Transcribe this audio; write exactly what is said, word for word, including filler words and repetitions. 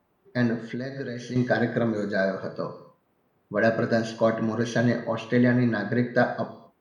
And flag racing કાર્યક્રમ યોજાયો હતો. વડાપ્રધાન સ્કોટ મોરિસને ઓસ્ટ્રેલિયાની નાગરિકતા